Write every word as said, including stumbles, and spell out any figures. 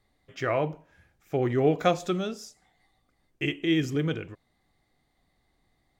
job for your customers, it is limited.